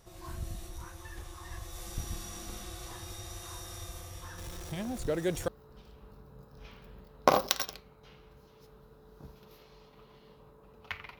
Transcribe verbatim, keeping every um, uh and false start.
Yeah, it's got a good track.